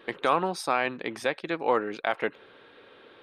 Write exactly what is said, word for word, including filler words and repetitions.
McDonnell signed executive orders after